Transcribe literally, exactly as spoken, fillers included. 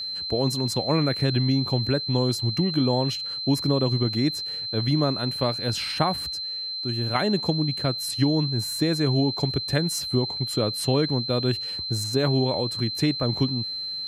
bei uns in unserer Online-Academy ein komplett neues Modul gelauncht, wo es genau darüber geht, wie man einfach es schafft, durch reine Kommunikation eine sehr, sehr hohe Kompetenzwirkung zu erzeugen und dadurch eine sehr hohe Autorität beim Kunden